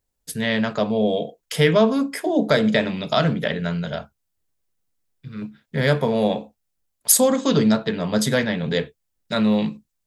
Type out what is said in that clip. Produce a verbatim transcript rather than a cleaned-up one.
ですね。なんかもう、ケバブ協会みたいなものがあるみたいでなんなら。うん。いややっぱもう、ソウルフードになってるのは間違いないので、あの、